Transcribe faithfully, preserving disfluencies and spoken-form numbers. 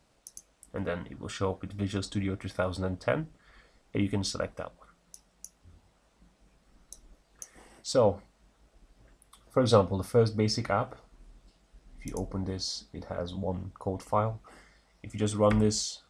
and then it will show up with Visual Studio two thousand ten, and you can select that one. So, for example, the first basic app, if you open this, it has one code file. If you just run this